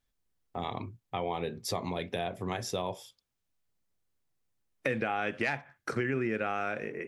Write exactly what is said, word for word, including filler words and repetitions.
um, I wanted something like that for myself. And uh, yeah, clearly it uh,